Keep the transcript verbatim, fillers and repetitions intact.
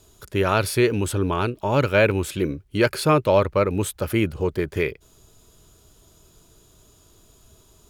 اختیار سے مسلمان اور غیر مسلم یکساں طور پر مستفید ہوتے تھے۔